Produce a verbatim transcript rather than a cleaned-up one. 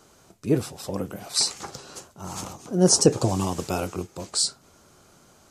Beautiful photographs. Um, and that's typical in all the Battle Group books.